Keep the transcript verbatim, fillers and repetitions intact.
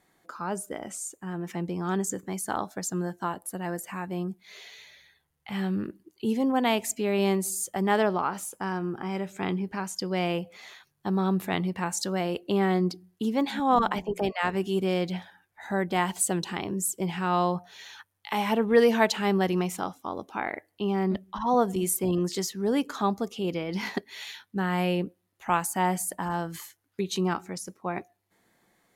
caused this, um, if I'm being honest with myself, or some of the thoughts that I was having. Um, even when I experienced another loss, um, I had a friend who passed away, a mom friend who passed away, and even how I think I navigated her death sometimes, and how I had a really hard time letting myself fall apart. And all of these things just really complicated my process of reaching out for support.